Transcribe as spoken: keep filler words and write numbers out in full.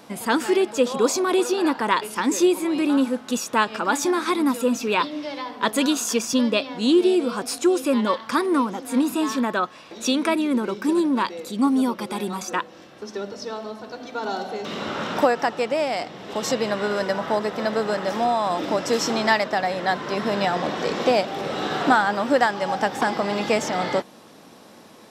サンフレッチェ広島レジーナからさんシーズンぶりに復帰した川島春奈選手や、厚木市出身で ウィー リーグ初挑戦の菅野夏実選手など、新加入のろくにんが意気込みを語りました。そして私はあの榊原選手、声かけでこう守備の部分でも攻撃の部分でもこう中心になれたらいいなっていうふうには思っていて、まあ、あの普段でもたくさんコミュニケーションをとって